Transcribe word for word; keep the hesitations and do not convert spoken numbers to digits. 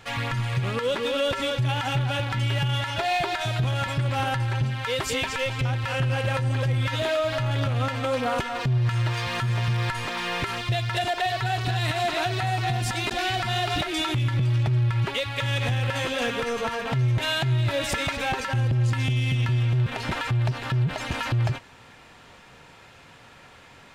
रोज रोज कहबतिया फनवा एछि के खातर रजऊ लइले लोनवा ट्रैक्टर में रहे भले सीधा नदी एक घर लगवाना सीधा नदी।